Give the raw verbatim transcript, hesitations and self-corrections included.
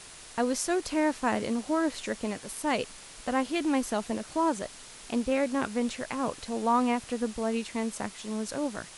I was so terrified and horror-stricken at the sight that I hid myself in a closet, and dared not venture out till long after the bloody transaction was over.